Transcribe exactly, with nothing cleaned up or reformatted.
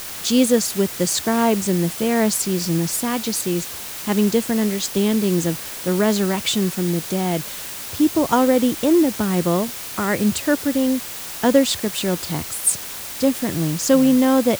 Jesus with the scribes and the Pharisees and the Sadducees having different understandings of the resurrection from the dead. People already in the Bible are interpreting other scriptural texts differently. So we know that